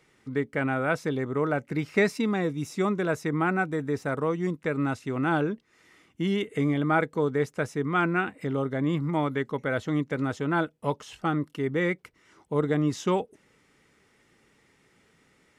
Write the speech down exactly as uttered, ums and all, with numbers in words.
de Canadá celebró la trigésima edición de la Semana de Desarrollo Internacional y en el marco de esta semana, el organismo de cooperación internacional Oxfam Quebec organizó